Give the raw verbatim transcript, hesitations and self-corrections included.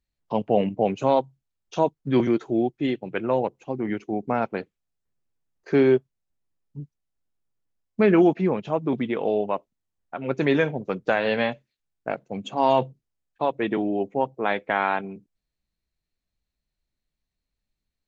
ของผมผมชอบชอบดู YouTube พี่ผมเป็นโรคแบบชอบดู YouTube มากเลยคือไม่รู้พี่ผมชอบดูวิดีโอแบบมันก็จะมีเรื่องผมสนใจใช่ไหมแบบผมชอบชอบไปดูพวกรายการ